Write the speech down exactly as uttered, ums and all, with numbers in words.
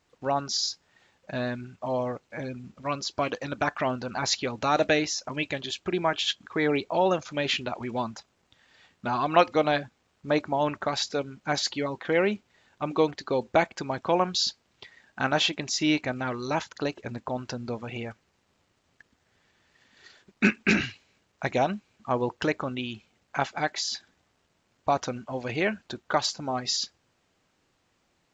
runs um, or um, runs by the, in the background an S Q L database, and we can just pretty much query all information that we want. Now I'm not gonna make my own custom S Q L query. I'm going to go back to my columns, and as you can see, you can now left click in the content over here. Again, I will click on the F X button over here to customize